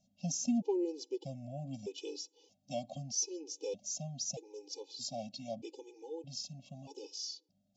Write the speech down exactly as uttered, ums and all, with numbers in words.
As Singaporeans become more religious, there are concerns that some segments of society are becoming more distant from others.